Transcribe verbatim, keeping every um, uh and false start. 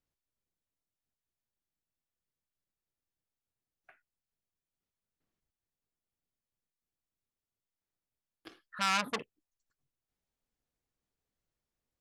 हाँ फिर।